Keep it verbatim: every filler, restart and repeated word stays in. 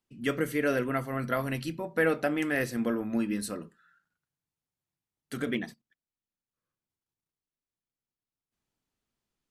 Yo prefiero de alguna forma el trabajo en equipo, pero también me desenvuelvo muy bien solo. ¿Tú qué opinas?